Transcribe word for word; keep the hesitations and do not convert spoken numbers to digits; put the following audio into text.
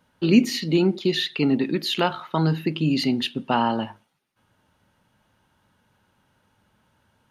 Lytse dynkjes kinne de útslach fan de ferkiezings bepale.